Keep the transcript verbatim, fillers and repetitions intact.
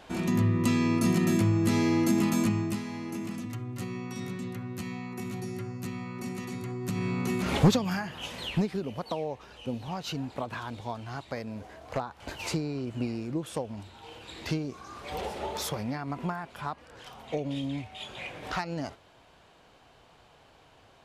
ผู้ชมฮะนี่คือหลวงพ่อโตหลวงพ่อชินประทานพรนะเป็นพระที่มีรูปทรงที่สวยงามมากๆครับองค์ท่านเนี่ย